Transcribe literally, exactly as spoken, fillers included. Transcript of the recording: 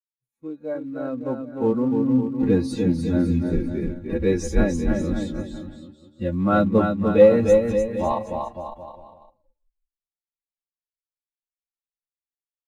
Fue ganado por un impresionante de tres años llamado Best Pop.